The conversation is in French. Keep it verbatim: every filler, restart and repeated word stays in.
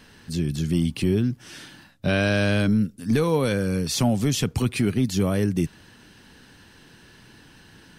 du, du véhicule. Euh, là, euh, si on veut se procurer du A L D T,